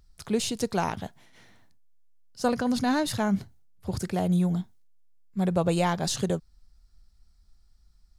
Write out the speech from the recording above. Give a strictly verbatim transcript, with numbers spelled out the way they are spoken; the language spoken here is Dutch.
het klusje te klaren. Zal ik anders naar huis gaan? Vroeg de kleine jongen. Maar de Baba Yaga schudde